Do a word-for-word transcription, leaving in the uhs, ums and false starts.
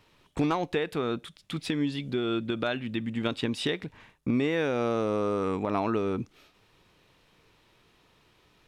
qu'on a en tête, euh, tout, toutes ces musiques de, de bal du début du vingtième siècle, mais euh, voilà, on le...